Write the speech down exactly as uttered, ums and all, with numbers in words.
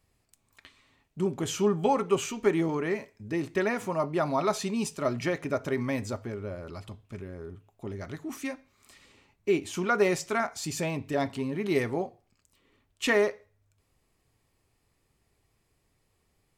Dunque, sul bordo superiore del telefono abbiamo alla sinistra il jack da tre virgola cinque per, per collegare le cuffie, e sulla destra, si sente anche in rilievo, c'è